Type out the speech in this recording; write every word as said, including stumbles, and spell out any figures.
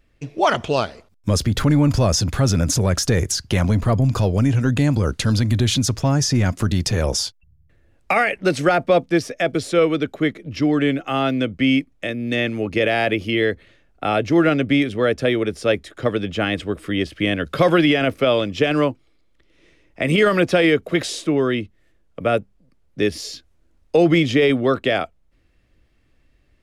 What a play. Must be twenty-one plus and present in select states. Gambling problem? Call one eight hundred gambler. Terms and conditions apply. See app for details. All right, let's wrap up this episode with a quick Jordan on the Beat, and then we'll get out of here. Uh, Jordan on the Beat is where I tell you what it's like to cover the Giants, work for E S P N, or cover the N F L in general. And here I'm going to tell you a quick story about this O B J workout.